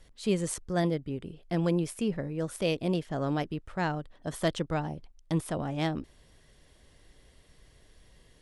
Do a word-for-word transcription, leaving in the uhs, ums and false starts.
She is a splendid beauty, and when you see her, you'll say any fellow might be proud of such a bride, and so I am.